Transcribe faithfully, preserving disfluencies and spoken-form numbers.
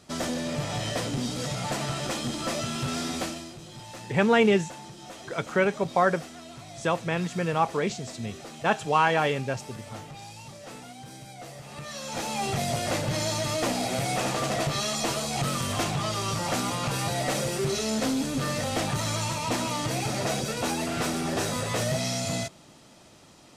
Hemlane is a critical part of self-management and operations to me. That's why I invested the time.